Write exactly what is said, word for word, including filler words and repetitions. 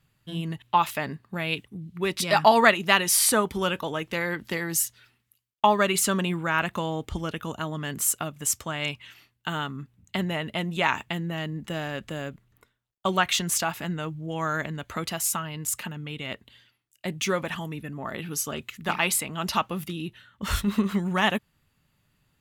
often, right? Which yeah. already that is so political. Like there, there's already so many radical political elements of this play. Um, and then, and yeah, and then the, the election stuff and the war and the protest signs kind of made it, it drove it home even more. It was like the yeah. icing on top of the radical